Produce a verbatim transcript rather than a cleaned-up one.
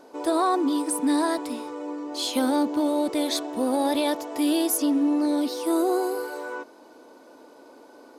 Хто міг знати, що будеш поряд ти зі мною?